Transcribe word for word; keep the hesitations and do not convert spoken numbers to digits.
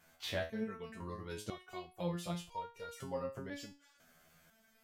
check out or go to rotoviz dot com forward slash podcast for more information.